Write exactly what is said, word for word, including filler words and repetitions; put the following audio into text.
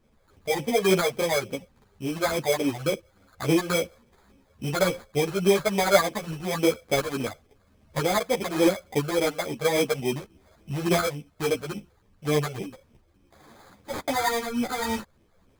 പുറത്തു കൊണ്ടുവരുന്ന ഉത്തരവാദിത്വം ഇതിനായ കോടതിയുണ്ട്. അതുകൊണ്ട് ഇവിടെ പോലീസ് ഉദ്യോഗസ്ഥന്മാരെ അകത്ത് നിന്നുകൊണ്ട് കാര്യമില്ല. യഥാർത്ഥ പ്രതികളെ കൊണ്ടുവരേണ്ട ഉത്തരവാദിത്വം കൂടി ഇതിനായ തലത്തിലും ഗവൺമെന്റുണ്ട്.